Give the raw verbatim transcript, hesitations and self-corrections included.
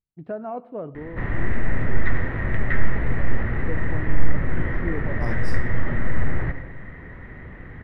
Bir tane at vardı o. At.